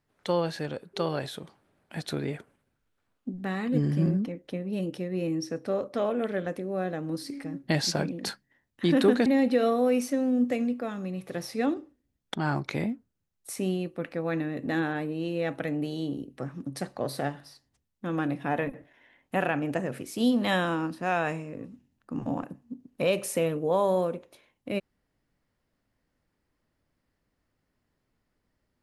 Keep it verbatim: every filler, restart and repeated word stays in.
Todo, ese, todo eso estudié. Vale, qué, Ujú. qué, qué bien, qué bien. O sea, todo, todo lo relativo a la música. Exacto. Bien. ¿Y tú qué? Bueno, yo hice un técnico de administración. Ah, ok. Sí, porque bueno, nada, allí aprendí pues muchas cosas, a manejar herramientas de oficina, ¿sabes? Como Excel, Word.